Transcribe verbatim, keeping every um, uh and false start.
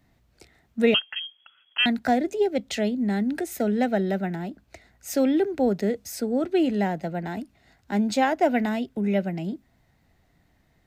நான் கருதியவற்றை நன்கு சொல்ல வல்லவனாய், சொல்லும்போது சோர்வு இல்லாதவனாய், அஞ்சாதவனாய் உள்ளவனை